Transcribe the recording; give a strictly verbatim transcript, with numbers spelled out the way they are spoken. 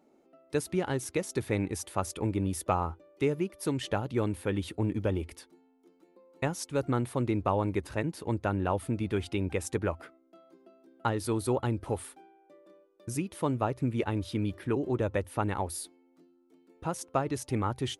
Das Bier als Gästefan ist fast ungenießbar, der Weg zum Stadion völlig unüberlegt. Erst wird man von den Bauern getrennt und dann laufen die durch den Gästeblock. Also so ein Puff. Sieht von weitem wie ein Chemieklo oder Bettpfanne aus. Passt beides thematisch